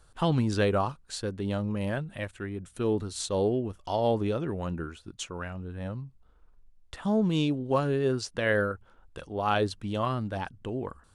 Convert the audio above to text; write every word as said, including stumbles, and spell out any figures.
"Tell me, Zadok," said the young man, after he had filled his soul with all the other wonders that surrounded him, "tell me what is there that lies beyond that door?"